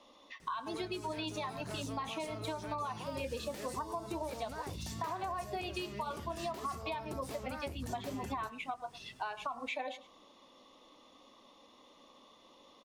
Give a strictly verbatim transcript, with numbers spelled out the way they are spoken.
আমি যদি বলি যে আমি তিন মাসের জন্য আসলে দেশের প্রধানমন্ত্রী হয়ে যাব, তাহলে হয়তো এই যে কল্পনীয় ভাবতে আমি বলতে পারি যে তিন মাসের মধ্যে আমি সব সমস্যার